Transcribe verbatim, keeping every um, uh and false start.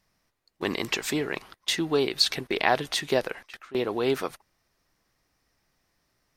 When interfering, two waves can be added together to create a wave of